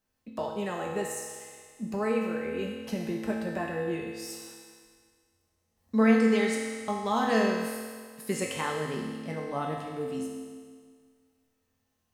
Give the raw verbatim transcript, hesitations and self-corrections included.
people. You know, like this bravery can be put to better use. Miranda, there's a lot of physicality in a lot of your movies.